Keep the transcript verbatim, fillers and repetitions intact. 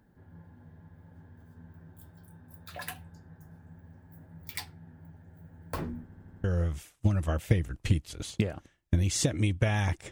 Of one of our favorite pizzas. Yeah. And he sent me back